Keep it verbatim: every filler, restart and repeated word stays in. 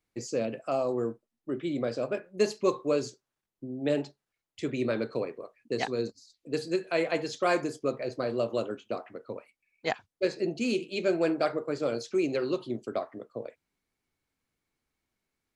said, uh, we're repeating myself, but this book was meant to be my McCoy book. This yeah. was, this. this I, I described this book as my love letter to Doctor McCoy. Yeah. Because indeed, even when Doctor McCoy's not on screen, they're looking for Doctor McCoy.